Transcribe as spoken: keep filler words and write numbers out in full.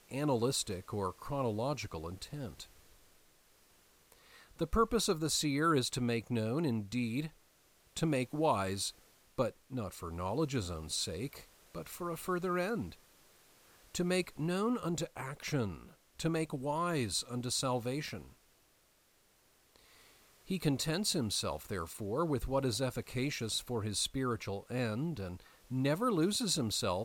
analytic or chronological intent. The purpose of the seer is to make known, indeed, to make wise, but not for knowledge's own sake, but for a further end. To make known unto action, to make wise unto salvation. He contents himself, therefore, with what is efficacious for his spiritual end, and never loses himself